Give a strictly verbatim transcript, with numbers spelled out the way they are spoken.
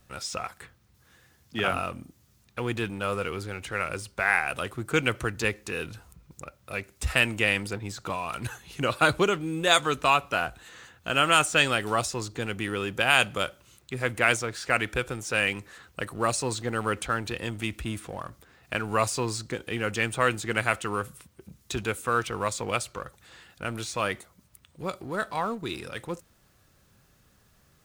gonna suck. Yeah. Um, and we didn't know that it was going to turn out as bad. Like, we couldn't have predicted like ten games and he's gone. You know, I would have never thought that. And I'm not saying like Russell's going to be really bad, but you have guys like Scottie Pippen saying like Russell's going to return to M V P form, and Russell's, you know, James Harden's going to have to ref- to defer to Russell Westbrook. And I'm just like, what? Where are we? Like, what?